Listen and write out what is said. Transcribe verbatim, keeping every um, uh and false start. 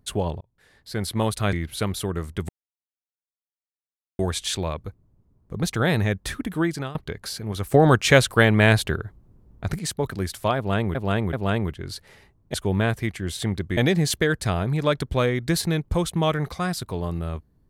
swallow, since most highly some sort of divorced schlub. But Mister N had two degrees in optics and was a former chess grandmaster. I think he spoke at least five language, language, languages. School math teachers seemed to be. And in his spare time, he liked to play dissonant postmodern classical on the